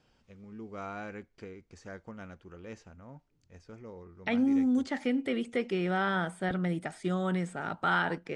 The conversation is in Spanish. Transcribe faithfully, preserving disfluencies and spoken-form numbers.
en un lugar que, que sea con la naturaleza, ¿no? Eso es lo, lo Hay más directo. mucha gente, viste, que va a hacer meditaciones a parques